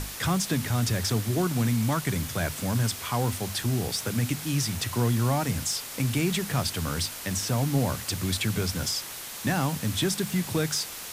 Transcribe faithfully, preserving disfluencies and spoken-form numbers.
Constant Contact's award-winning marketing platform has powerful tools that make it easy to grow your audience, engage your customers, and sell more to boost your business. Now, in just a few clicks,